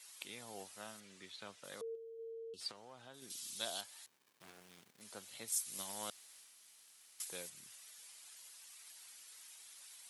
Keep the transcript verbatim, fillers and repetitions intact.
اوكي هو فعلا بيشتغل في اي وقت، بس هو هل بقى يعني انت بتحس ان هو